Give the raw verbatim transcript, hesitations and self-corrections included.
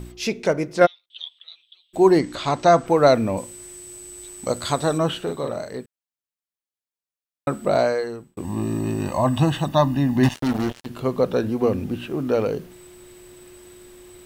শিক্ষাবিদরা করে খাতা পোড়ানো বা খাতা নষ্ট করা প্রায় অর্ধ শতাব্দীর বেশি শিক্ষকতা জীবন বিশ্ববিদ্যালয়ে